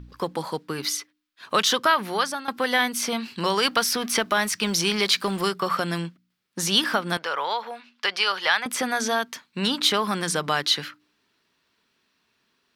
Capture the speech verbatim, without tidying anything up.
швидко похопився. От шукав воза на полянці, воли пасуться панським зіллячком викоханим. З'їхав на дорогу, тоді оглянеться назад, нічого не забачив.